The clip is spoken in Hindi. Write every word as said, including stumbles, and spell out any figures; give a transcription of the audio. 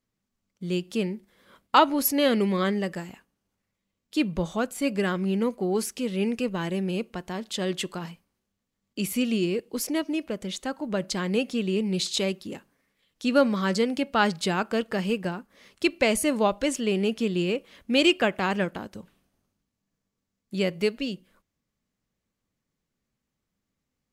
लेकिन अब उसने अनुमान लगाया कि बहुत से ग्रामीणों को उसके ऋण के बारे में पता चल चुका है। इसीलिए उसने अपनी प्रतिष्ठा को बचाने के लिए निश्चय किया कि वह महाजन के पास जाकर कहेगा कि पैसे वापस लेने के लिए मेरी कटार लौटा दो। यद्यपि